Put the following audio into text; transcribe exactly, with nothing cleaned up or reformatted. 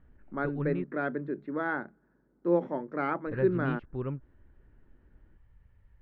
มันเป็นกลายเป็นจุดที่ว่าตัวของกราฟมันขึ้นมา